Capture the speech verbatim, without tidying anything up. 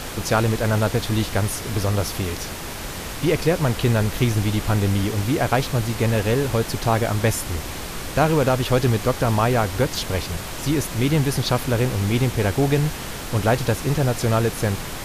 soziale Miteinander natürlich ganz besonders fehlt. Wie erklärt man Kindern Krisen wie die Pandemie und wie erreicht man sie generell heutzutage am besten? Darüber darf ich heute mit Doktor Maja Götz sprechen. Sie ist Medienwissenschaftlerin und Medienpädagogin und leitet das internationale Zentrum